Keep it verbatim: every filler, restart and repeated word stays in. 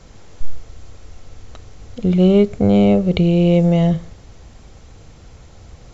летнее время